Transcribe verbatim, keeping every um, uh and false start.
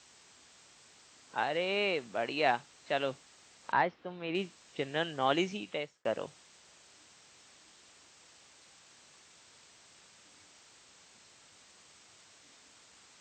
अरे बढ़िया। चलो, आज तुम मेरी जनरल नॉलेज ही टेस्ट करो।